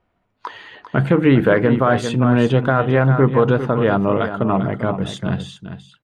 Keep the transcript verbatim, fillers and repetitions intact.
Mae cyfrifeg yn faes sy'n ymwneud ag arian, gwybodaeth ariannol, economeg a busnes.